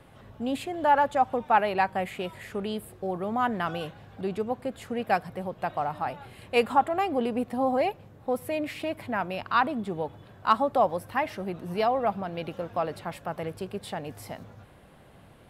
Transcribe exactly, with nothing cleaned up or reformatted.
নিশিন্দারা চকরপাড়া এলাকায় শেখ শরীফ ও রোমান নামে দুই যুবককে ছুরিকাঘাতে হত্যা করা হয়। এই ঘটনায় গুলিবিদ্ধ হয়ে হোসেন শেখ নামে আরেক যুবক আহত অবস্থায় শহীদ জিয়াউর রহমান মেডিকেল কলেজ হাসপাতালে চিকিৎসা নিচ্ছেন।